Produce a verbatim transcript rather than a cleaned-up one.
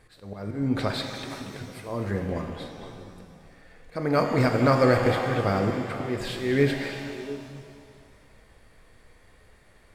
It's the Walloon classic, the Flandrian ones. Coming up, we have another episode of our Lute with series.